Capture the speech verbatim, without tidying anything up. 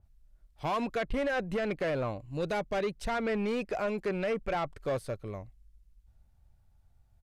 हम कठिन अध्ययन कयलहुँ मुदा परीक्षामे नीक अंक नहि प्राप्त कऽ सकलहुँ।